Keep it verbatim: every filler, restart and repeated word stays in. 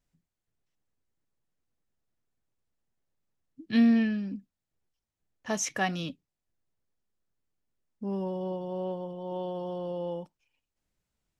うん。確かに。おー。